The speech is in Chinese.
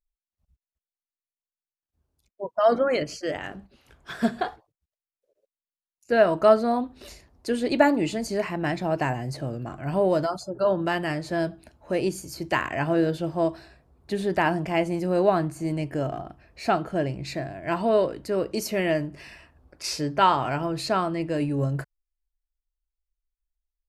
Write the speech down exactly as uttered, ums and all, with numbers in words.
我高中也是啊。对，我高中就是一般女生其实还蛮少打篮球的嘛，然后我当时跟我们班男生会一起去打，然后有的时候就是打得很开心，就会忘记那个上课铃声，然后就一群人迟到，然后上那个语文课。